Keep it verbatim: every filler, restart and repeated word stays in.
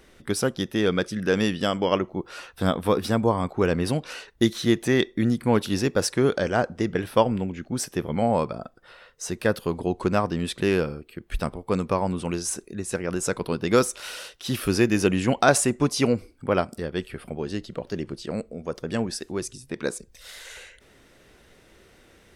que ça, qui était euh, Mathilde Amé vient boire le coup, enfin, vient boire un coup à la maison, et qui était uniquement utilisée parce que elle a des belles formes. Donc du coup, c'était vraiment euh, bah, ces quatre gros connards démusclés euh, que putain pourquoi nos parents nous ont laissé, laissé regarder ça quand on était gosses, qui faisaient des allusions à ces potirons. Voilà, et avec Framboisier qui portait les potirons, on voit très bien où, c'est, où est-ce qu'ils étaient placés.